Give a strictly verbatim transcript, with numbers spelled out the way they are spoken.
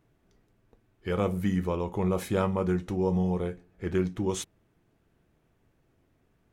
e ravvivalo con la fiamma del tuo amore e del tuo spirito.